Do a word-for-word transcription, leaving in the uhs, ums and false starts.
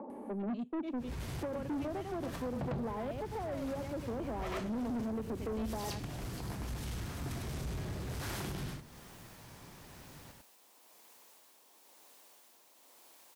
Por primero por, por, por la época de vida que fue, o sea, yo no me imagino los setenta.